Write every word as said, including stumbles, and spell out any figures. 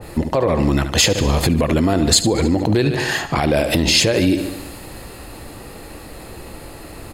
مقرر مناقشتها في البرلمان الأسبوع المقبل على إنشاء